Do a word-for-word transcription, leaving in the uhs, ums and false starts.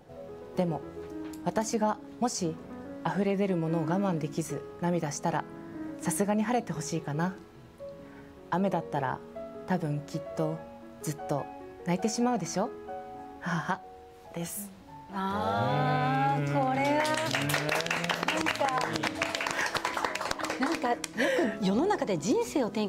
でも私がもし溢れ出るものを我慢できず涙したらさすがに晴れてほしいかな。雨だったら多分きっとずっと泣いてしまうでしょ。はははです。ああ、これはなんかなんかよく世の中で人生を転